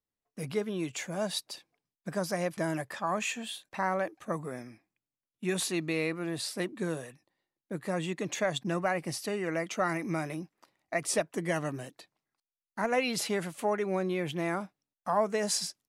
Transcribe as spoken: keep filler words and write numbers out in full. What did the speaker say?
They're giving you trust because they have done a cautious pilot program. You'll see be able to sleep good because you can trust nobody can steal your electronic money except the government. Our lady's here for forty-one years now. All this